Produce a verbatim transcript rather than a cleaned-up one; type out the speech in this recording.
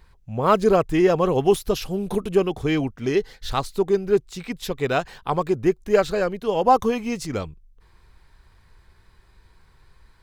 মাঝরাতে আমার অবস্থা সঙ্কটজনক হয়ে উঠলে স্বাস্থ্যকেন্দ্রের চিকিৎসকেরা আমাকে দেখতে আসায় আমি তো অবাক হয়ে গিয়েছিলাম!